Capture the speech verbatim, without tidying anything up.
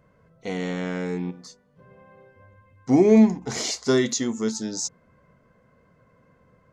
And boom, thirty-two versus